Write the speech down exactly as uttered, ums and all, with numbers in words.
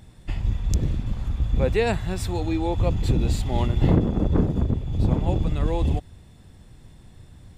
But yeah, that's what we woke up to this morning. So I'm hoping the roads won't